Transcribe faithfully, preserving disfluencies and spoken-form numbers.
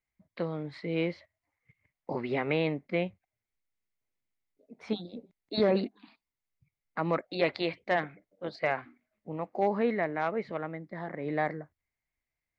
Entonces, obviamente, sí, y ahí, amor, y aquí está, o sea, uno coge y la lava y solamente es arreglarla.